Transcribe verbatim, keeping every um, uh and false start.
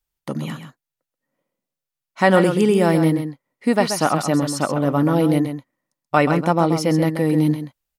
Hän oli hiljainen, hyvässä asemassa oleva nainen, aivan tavallisen näköinen,